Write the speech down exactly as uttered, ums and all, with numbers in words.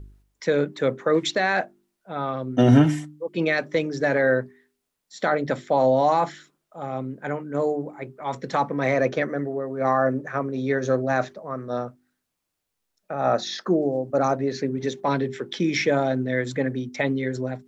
to to approach that. Um, mm-hmm. Looking at things that are starting to fall off. Um, I don't know, I, off the top of my head, I can't remember where we are and how many years are left on the uh, school, but obviously we just bonded for Keisha and there's going to be ten years left